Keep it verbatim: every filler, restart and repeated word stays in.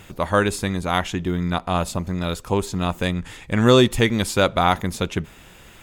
The hardest thing is actually doing uh, something that is close to nothing and really taking a step back in such a